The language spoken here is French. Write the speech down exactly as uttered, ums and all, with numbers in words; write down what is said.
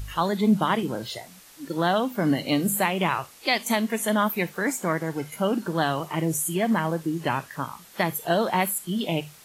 Collagen Body Lotion. Glow from the inside out. Get ten percent off your first order with code GLOW at osea malibu dot com. That's O S E A